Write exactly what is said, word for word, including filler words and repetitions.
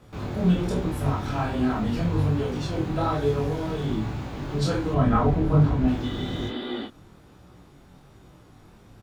กูไม่รู้จะปรึกษาใครอ่ะมีแค่มึงคนเดียวที่ช่วยกูได้เลยนะเว้ยมึงช่วยกูหน่อยนะว่ากูควรทำไงดี